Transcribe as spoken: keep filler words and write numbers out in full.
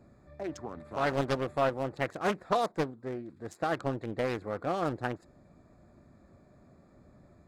eight one five. five one double five one text. I thought the, the, the stag hunting days were gone, thanks.